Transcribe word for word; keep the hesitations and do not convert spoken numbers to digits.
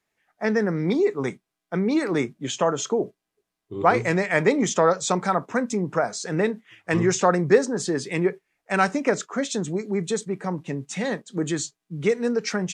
And then immediately, immediately you start a school, mm-hmm. right? And then, and then you start some kind of printing press, and then, and mm-hmm. you're starting businesses. And you, and I think as Christians, we, we've just become content with just getting in the trenches